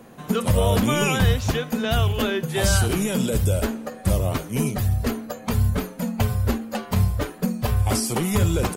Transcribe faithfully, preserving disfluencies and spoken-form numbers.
حصريا لدى ترانيم حصريا لدى